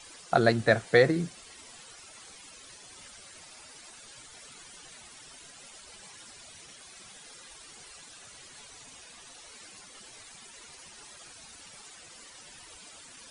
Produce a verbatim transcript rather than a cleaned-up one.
alla intemperie.